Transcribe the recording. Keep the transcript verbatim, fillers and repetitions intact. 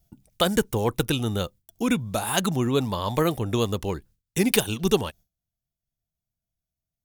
തന്റെ തോട്ടത്തിൽ നിന്ന് ഒരു ബാഗ് മുഴുവൻ മാമ്പഴം കൊണ്ടുവന്നപ്പോൾ എനിക്ക് അത്ഭുതമായി.